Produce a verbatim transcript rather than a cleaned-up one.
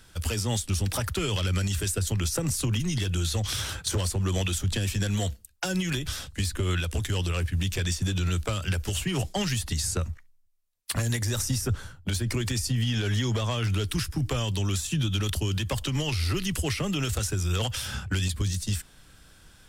La présence de son tracteur à la manifestation de Sainte-Soline il y a deux ans. Ce rassemblement de soutien est finalement annulé puisque la procureure de la République a décidé de ne pas la poursuivre en justice. Un exercice de sécurité civile lié au barrage de la Touche-Poupard dans le sud de notre département jeudi prochain de neuf à seize heures. Le dispositif